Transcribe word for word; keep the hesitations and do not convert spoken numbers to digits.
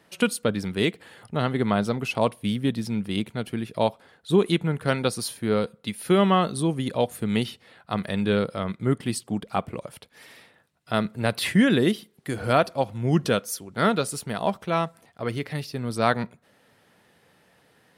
unterstützt bei diesem Weg. Und dann haben wir gemeinsam geschaut, wie wir diesen Weg natürlich auch so ebnen können, dass es für die Firma sowie auch für mich am Ende ähm, möglichst gut abläuft. Ähm, natürlich gehört auch Mut dazu, ne? Das ist mir auch klar. Aber hier kann ich dir nur sagen,